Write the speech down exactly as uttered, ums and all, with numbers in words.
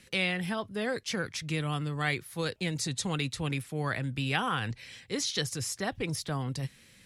and help their church get on the right foot into twenty twenty-four and beyond. It's just a stepping stone to